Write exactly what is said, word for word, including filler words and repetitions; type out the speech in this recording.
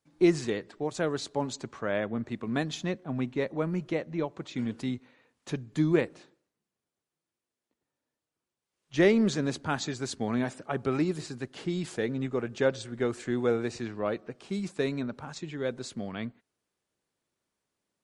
is it? What's our response to prayer when people mention it and we get when we get the opportunity to do it? James, in this passage this morning, I, th- I believe this is the key thing, and you've got to judge as we go through whether this is right. The key thing in the passage you read this morning